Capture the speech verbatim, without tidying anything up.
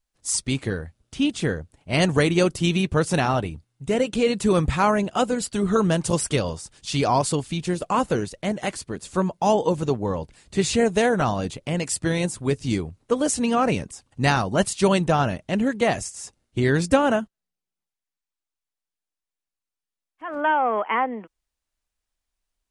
Speaker, teacher, and radio T V personality. Dedicated to empowering others through her mental skills, she also features authors and experts from all over the world to share their knowledge and experience with you, the listening audience. Now, let's join Donna and her guests. Here's Donna. Hello, and